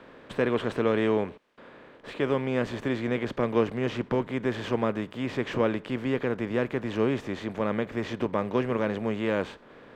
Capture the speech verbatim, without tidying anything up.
Στέργος Καστελορίου. Σχεδόν μία στις τρεις γυναίκες παγκοσμίως υπόκειται σε σωματική ή σεξουαλική βία κατά τη διάρκεια της ζωής της, σύμφωνα με έκθεση του Παγκόσμιου Οργανισμού Υγείας.